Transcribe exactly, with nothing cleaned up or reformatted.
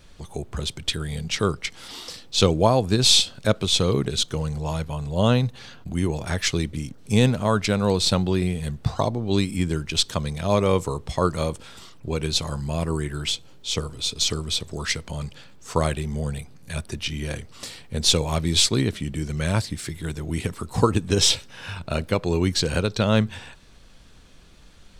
local Presbyterian church. So while this episode is going live online, we will actually be in our General Assembly and probably either just coming out of or part of what is our moderator's service, a service of worship on Friday morning at the G A. And so obviously, if you do the math, you figure that we have recorded this a couple of weeks ahead of time.